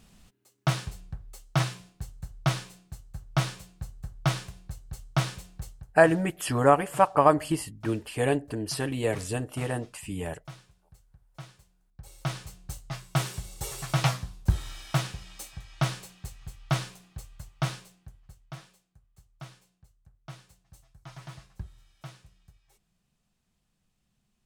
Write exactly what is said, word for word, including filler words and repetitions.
Almi d tura i faqeɣ amek i teddunt kra n temsal yerzan tira n tefyar.